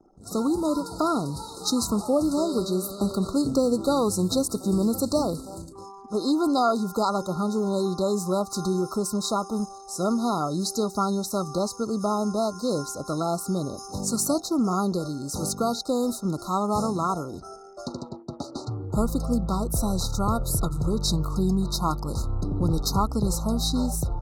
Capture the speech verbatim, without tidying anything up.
So we made it fun. Choose from forty languages and complete daily goals in just a few minutes a day. But even though you've got like one hundred eighty days left to do your Christmas shopping, somehow you still find yourself desperately buying bad gifts at the last minute. So set your mind at ease with scratch games from the Colorado Lottery. Perfectly bite-sized drops of rich and creamy chocolate. When the chocolate is Hershey's,